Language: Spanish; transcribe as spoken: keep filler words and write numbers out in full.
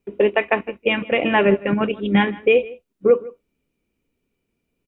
se expresa casi siempre en la versión original de Brooks.